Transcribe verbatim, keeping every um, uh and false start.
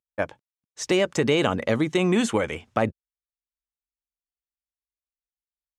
Stay up to date on everything newsworthy by